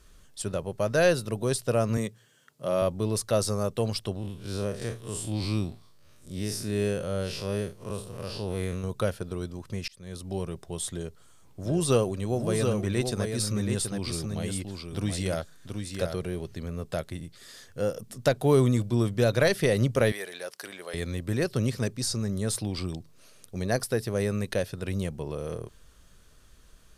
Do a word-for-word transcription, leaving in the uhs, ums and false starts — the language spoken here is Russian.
сюда попадает. С другой стороны, было сказано о том, что служил, если человек прошел военную кафедру и двухмесячные сборы после вуза, у него в военном билете написано «не служил». Мои друзья, друзья, которые вот именно так, и, э, такое у них было в биографии, они проверили, открыли военный билет, у них написано «не служил». У меня, кстати, военной кафедры не было.